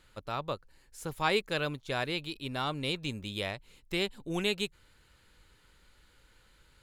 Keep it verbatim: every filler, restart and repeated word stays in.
मताबक सफाई कर्मचारियें गी इनाम नेईं दिंदी ऐ ते उ'नें गी